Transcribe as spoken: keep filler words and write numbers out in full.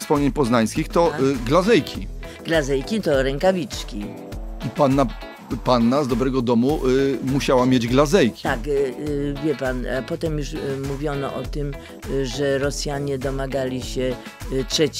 wspomnień poznańskich, to y, glazejki. Glazejki to rękawiczki. I panna, panna z dobrego domu y, musiała mieć glazejki. Tak, y, y, wie pan, potem już y, mówiono o tym, y, że Rosjanie domagali się y, trzeciej